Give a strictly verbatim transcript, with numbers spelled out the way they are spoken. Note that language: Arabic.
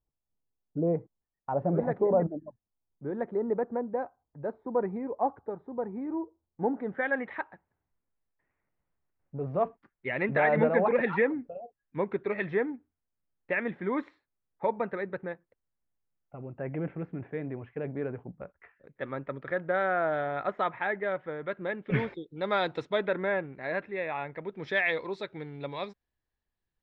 ليه؟ علشان بيقول لك بيحسوه لان قريب منهم. بيقول لك لان باتمان ده ده السوبر هيرو، اكتر سوبر هيرو ممكن فعلا يتحقق. بالظبط. يعني انت ده عادي ده ممكن لو تروح واحد عنده الجيم، اكتئاب. ممكن تروح الجيم تعمل فلوس، هوبا انت بقيت باتمان. طب وانت هتجيب الفلوس من فين؟ دي مشكله كبيره دي، خد بالك. انت ما انت متخيل ده اصعب حاجه في باتمان فلوسه، انما انت سبايدر مان هات لي عنكبوت مشع يقرصك من لا مؤاخذه.